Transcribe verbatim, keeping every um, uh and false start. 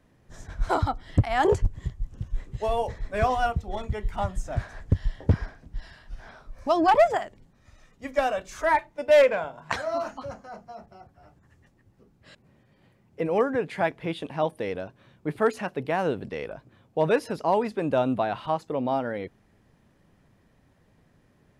And? Well, they all add up to one good concept. Well, what is it? You've got to track the data. In order to track patient health data, we first have to gather the data. While this has always been done by a hospital monitoring,